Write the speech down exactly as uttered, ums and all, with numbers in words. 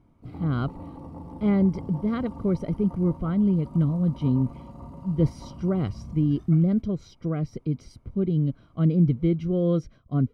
have. And that, of course, I think we're finally acknowledging the stress, the mental stress it's putting on individuals, on